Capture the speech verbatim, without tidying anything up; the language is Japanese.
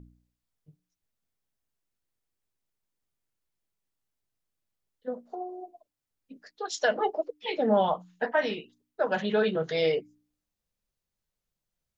旅行行くとしたら、まあ、国内でも、やっぱり、人が広いので、